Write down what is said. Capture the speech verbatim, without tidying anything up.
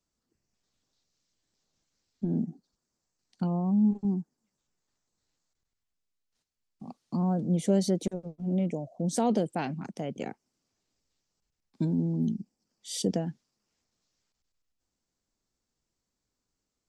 嗯，哦，哦，你说的是就是那种红烧的饭哈，带点儿。嗯，是的。